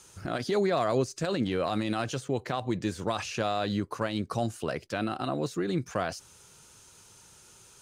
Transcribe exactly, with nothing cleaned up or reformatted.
Uh, here we are. I was telling you, I mean, I just woke up with this Russia-Ukraine conflict, and, and I was really impressed.